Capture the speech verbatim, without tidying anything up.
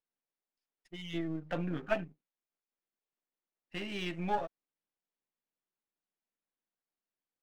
Thì tầm nửa cân. Thế thì mua